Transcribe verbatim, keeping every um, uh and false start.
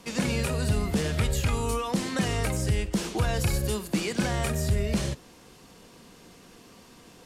The muse of every true romantic west of the Atlantic.